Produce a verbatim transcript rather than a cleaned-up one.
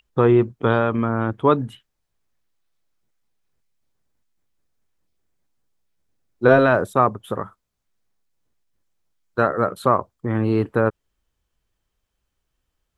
طيب آه، ما تودي. لا لا، صعب بصراحة. لا لا، صعب يعني انت.